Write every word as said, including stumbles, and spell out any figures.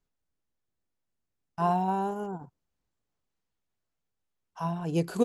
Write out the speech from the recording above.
아. 아 예. 그거